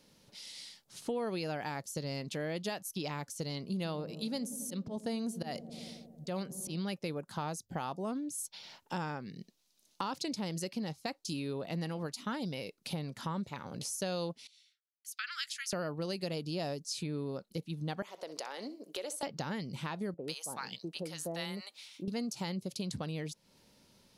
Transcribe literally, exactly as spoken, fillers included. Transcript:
four-wheeler accident or a jet ski accident, you know, even simple things that don't seem like they would cause problems, um, oftentimes it can affect you. And then over time, it can compound. So spinal x-rays are a really good idea to, if you've never had them done, get a set done, have your baseline, because, because then, then even ten, fifteen, twenty years